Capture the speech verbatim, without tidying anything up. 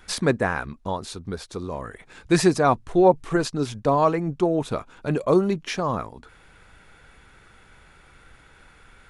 "Yes, madame," answered Mister Lorry. "This is our poor prisoner's darling daughter and only child."